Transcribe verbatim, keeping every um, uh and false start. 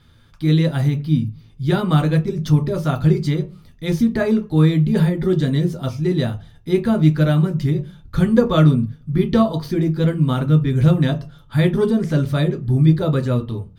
केले आहे की या मार्गातील छोट्या साखळीचे एसिटाइल कोएडीहायड्रोजनेज असलेल्या एका विकरामध्ये खंड पाडून बीटा ऑक्सिडीकरण मार्ग बिघडवण्यात हायड्रोजन सल्फाइड भूमिका बजावतो.